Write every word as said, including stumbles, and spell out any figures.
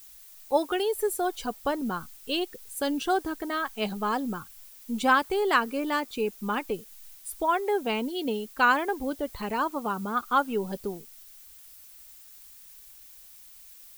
ઓગણીસસો છપ્પનમાં એક સંશોધકના અહેવાલમાં જાતે લાગેલા ચેપ માટે સ્પોન્ડવેનીને કારણભૂત ઠરાવવામાં આવ્યું હતું.